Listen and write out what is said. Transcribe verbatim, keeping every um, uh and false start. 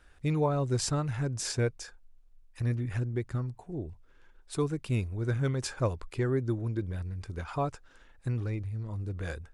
Meanwhile the sun had set, and it had become cool. So the king, with the hermit's help, carried the wounded man into the hut and laid him on the bed.